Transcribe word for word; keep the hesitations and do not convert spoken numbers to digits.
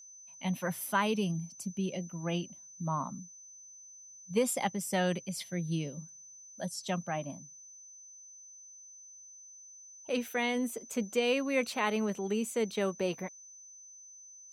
and for fighting to be a great mom. This episode is for you. Let's jump right in. Hey friends, today we are chatting with Lisa Jo Baker.